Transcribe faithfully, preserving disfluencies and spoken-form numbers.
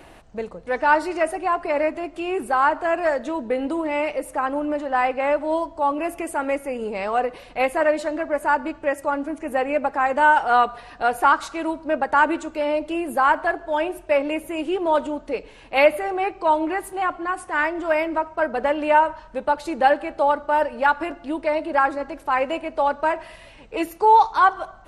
बिल्कुल प्रकाश जी, जैसा कि आप कह रहे थे कि ज्यादातर जो बिंदु हैं इस कानून में जो लाए गए वो कांग्रेस के समय से ही हैं, और ऐसा रविशंकर प्रसाद भी एक प्रेस कॉन्फ्रेंस के जरिए बाकायदा साक्ष्य के रूप में बता भी चुके हैं कि ज्यादातर पॉइंट्स पहले से ही मौजूद थे। ऐसे में कांग्रेस ने अपना स्टैंड जो एंड वक्त पर बदल लिया विपक्षी दल के तौर पर, या फिर यूं कहें कि राजनीतिक फायदे के तौर पर, इसको अब